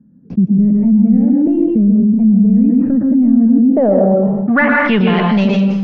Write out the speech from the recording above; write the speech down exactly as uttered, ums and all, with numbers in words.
teacher, and they're amazing and very personality-filled rescue mat named